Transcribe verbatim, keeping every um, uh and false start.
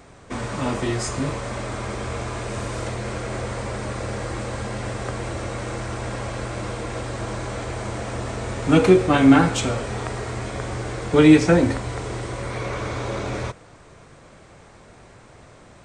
obviously. Look at my matchup. What do you think?